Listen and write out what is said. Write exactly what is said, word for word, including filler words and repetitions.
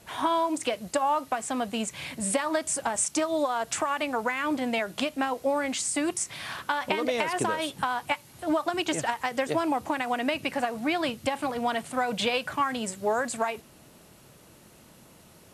homes, get dogged by some of these zealots uh, still uh, trotting around in their Gitmo orange suits. Uh, well, and let me ask as you I, uh, well, let me just, yeah. uh, there's yeah. one more point I want to make, because I really definitely want to throw Jay Carney's words right